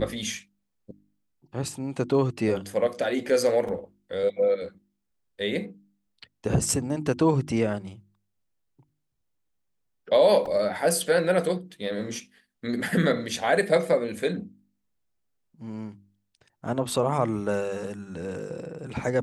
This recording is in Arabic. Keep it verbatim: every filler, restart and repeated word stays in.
مفيش. تحس ان انت تهت يعني. واتفرجت عليه كذا مرة. آه ايه. تحس ان انت تهت يعني. اه حاسس فعلا ان انا تهت يعني مش م- مش عارف هفهم الفيلم. مم. انا بصراحة ال ال الحاجة